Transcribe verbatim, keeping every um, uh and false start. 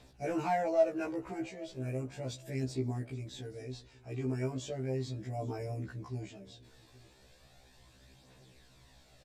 I don't hire a lot of number crunchers, and I don't trust fancy marketing surveys. I do my own surveys and draw my own conclusions.